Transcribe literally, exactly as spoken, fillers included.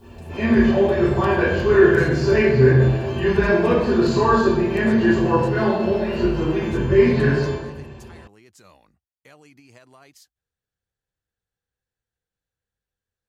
Image only to find that Twitter then saves it. You then look to the source of the images or film only to delete the pages. Entirely its own. L E D headlights,